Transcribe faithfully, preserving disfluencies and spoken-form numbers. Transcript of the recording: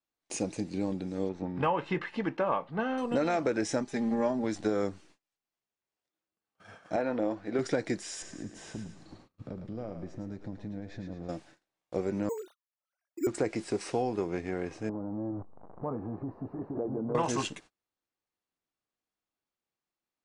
something to do on the nose. And... No, keep keep it dark. No, no, no, no. But there's something wrong with the. I don't know. It looks like it's it's a blob. It's not a continuation of a of a nose. It looks like it's a fold over here. I see what I mean. What is it? It's like the nose.